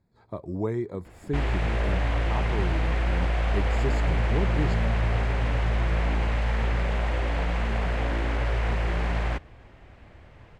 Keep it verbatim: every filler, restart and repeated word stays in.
uh, way of thinking and operating and existing? What is it?